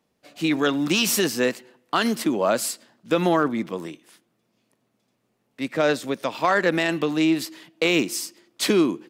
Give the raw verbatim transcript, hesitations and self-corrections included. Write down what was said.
he releases it unto us the more we believe. Because with the heart a man believes, ace, to